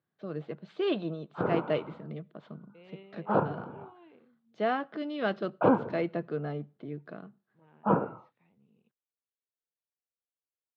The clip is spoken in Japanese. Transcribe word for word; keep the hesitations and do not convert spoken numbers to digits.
そうです。やっぱ正義に使いたいですよね、やっぱその、せっかくええ、面なら。白い。邪悪にはちょっと使いたくないっていうか。まあ、確かに。